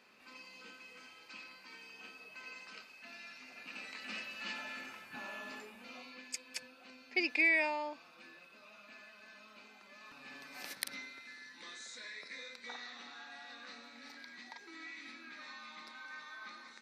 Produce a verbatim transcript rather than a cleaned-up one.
Pretty girl.